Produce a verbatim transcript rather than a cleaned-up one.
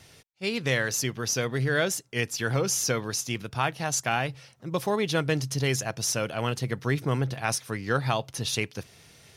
Hey there, super sober heroes. It's your host, Sober Steve, the podcast guy. And before we jump into today's episode, I want to take a brief moment to ask for your help to shape the